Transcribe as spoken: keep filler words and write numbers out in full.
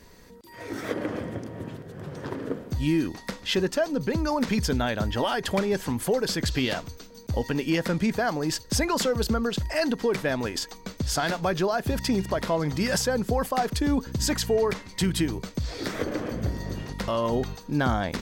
You should attend the Bingo and Pizza Night on July twentieth from four to six p.m. Open to E F M P families, single service members, and deployed families. Sign up by July fifteenth by calling D S N four five two, six four two two. oh nine